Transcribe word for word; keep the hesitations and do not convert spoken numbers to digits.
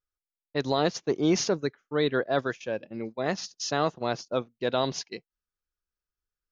It lies to the east of the crater Evershed and west-southwest of Gadomski.